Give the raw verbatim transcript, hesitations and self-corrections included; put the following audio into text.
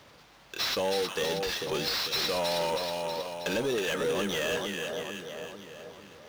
Saul did was Saul eliminated everyone, yeah.